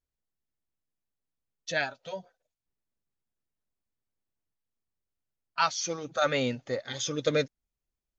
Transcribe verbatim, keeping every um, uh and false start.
Certo. Assolutamente, assolutamente.